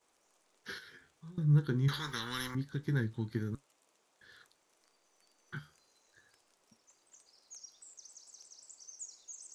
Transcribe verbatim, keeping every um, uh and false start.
あ、なんか日本であまり見かけない光景だな。